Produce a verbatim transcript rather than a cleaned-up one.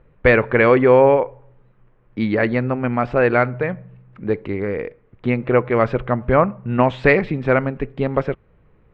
Pero creo yo, y ya yéndome más adelante, de que quién creo que va a ser campeón. No sé, sinceramente, quién va a ser